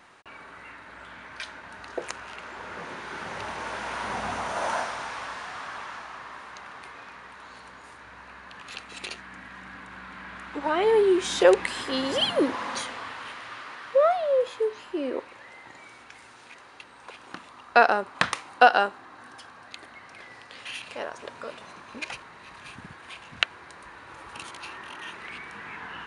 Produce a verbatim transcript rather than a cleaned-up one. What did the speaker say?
Why are you so cute? Why are you so cute? Uh-oh. Uh-oh. Okay, that's not good.